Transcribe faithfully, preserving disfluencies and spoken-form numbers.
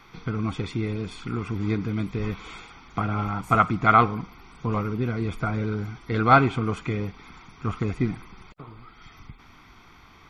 pero no sé si es lo suficientemente para, para pitar algo, ¿no? Vuelvo a repetir, ahí está el, el V A R y son los que los que deciden.